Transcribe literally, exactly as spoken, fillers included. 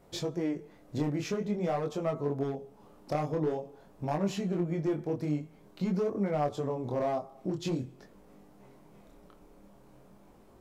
সাথে যে বিষয়টি নিয়ে আলোচনা করব তা হলো মানসিক রোগীদের প্রতি কি ধরনের আচরণ করা উচিত।